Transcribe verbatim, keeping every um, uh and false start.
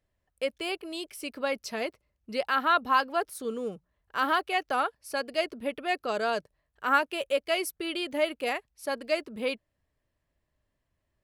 एतेक नीक सिखबैत छथि जे अहाँ भागवत सुनू, अहाँकेँ तँ सद्गति भेटबे करत, अहाँके एकैस पीढ़ी धरिकेँ सद्गति भेटि।